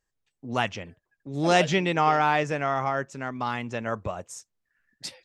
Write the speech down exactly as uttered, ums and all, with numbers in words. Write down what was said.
legend, legend in our eyes and our hearts and our minds and our butts.